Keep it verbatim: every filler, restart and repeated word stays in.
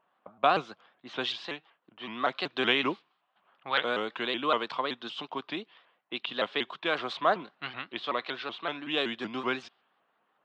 base, il s'agissait d'une maquette de Laylo, ouais. euh, que Laylo avait travaillé de son côté et qu'il a fait écouter à Jossman, mm-hmm. et sur laquelle Jossman, lui, a eu de nouvelles idées.